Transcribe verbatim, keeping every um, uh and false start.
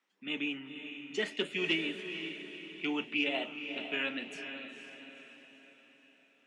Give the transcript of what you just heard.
Maybe in just a few days, he would be at the pyramids.